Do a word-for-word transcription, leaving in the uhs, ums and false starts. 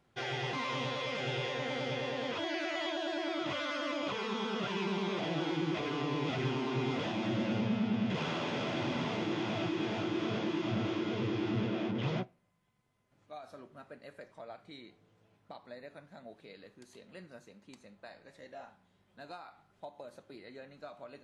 ก็สรุปนะเป็นเอฟเฟกต์คอรัสที่ปรับอะไรได้ค่อนข้างโอเคเลยคือเสียงเล่นกับเสียงทีเสียงแตกก็ใช้ได้แล้วก็พอเปิดสปีดเยอะๆนี่ก็พอเล่น